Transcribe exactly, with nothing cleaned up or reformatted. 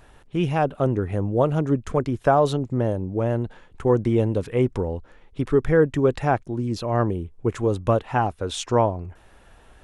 He had under him one hundred twenty thousand men when, toward the end of April, he prepared to attack Lee's army, which was but half as strong.